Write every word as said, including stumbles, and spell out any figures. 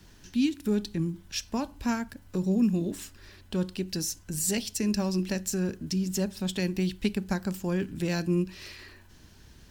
Gespielt wird im Sportpark Ronhof. Dort gibt es sechzehntausend Plätze, die selbstverständlich pickepacke voll werden.